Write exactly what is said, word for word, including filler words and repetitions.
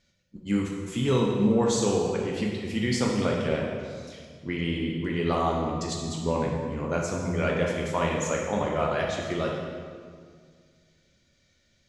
you feel more so like if you if you do something like a really really long distance running, you know, that's something that I definitely find. It's like, oh my god, I actually feel like